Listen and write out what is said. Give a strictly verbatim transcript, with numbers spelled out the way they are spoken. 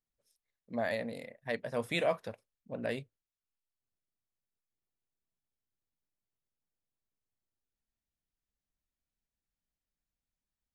ما يعني هيبقى توفير اكتر ولا ايه؟